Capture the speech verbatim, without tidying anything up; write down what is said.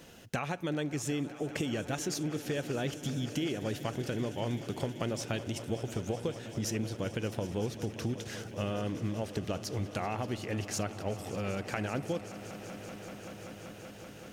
Da hat man dann gesehen, okay, ja, das ist ungefähr vielleicht die Idee, aber ich frage mich dann immer, warum bekommt man das halt nicht Woche für Woche, wie es eben zum Beispiel der V Wolfsburg tut, ähm, auf dem Platz. Und da habe ich ehrlich gesagt auch äh, keine Antwort.